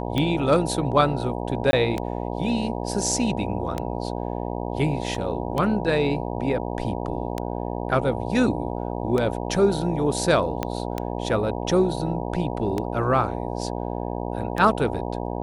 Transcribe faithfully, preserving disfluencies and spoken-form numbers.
Ye lonesome ones of today, ye seceding ones, ye shall one day be a people. Out of you who have chosen yourselves shall a chosen people arise, and out of it